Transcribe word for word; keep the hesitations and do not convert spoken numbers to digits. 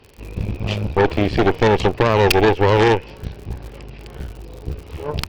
Wait till you see the finishing product of this right here.